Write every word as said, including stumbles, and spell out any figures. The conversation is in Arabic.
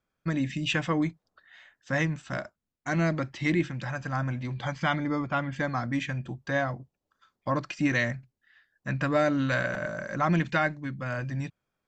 عملي فيه شفوي، فاهم؟ فانا بتهري في امتحانات العمل دي، وامتحانات العمل دي بقى بتعامل فيها مع بيشنت وبتاع وحوارات كتيره يعني. انت بقى ال- العملي بتاعك بيبقى دنيته